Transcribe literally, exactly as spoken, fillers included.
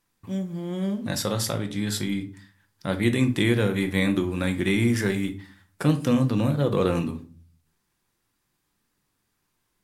Uhum. Né? A senhora sabe disso e a vida inteira vivendo na igreja e cantando, não era adorando.